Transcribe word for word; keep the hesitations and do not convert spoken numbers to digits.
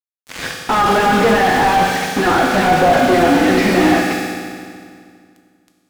Um, but I'm going to ask not to have that be on the internet.